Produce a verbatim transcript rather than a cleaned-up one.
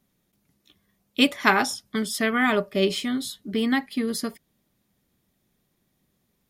It has, on several occasions, been accused of